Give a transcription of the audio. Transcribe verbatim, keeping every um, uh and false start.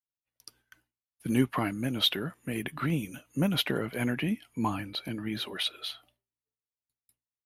The new Prime Minister made Green Minister of Energy, Mines and Resources.